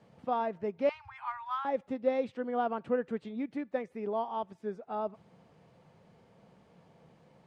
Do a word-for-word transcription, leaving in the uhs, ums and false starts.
five The Game. We are live today, streaming live on Twitter, Twitch, and YouTube. Thanks to the law offices of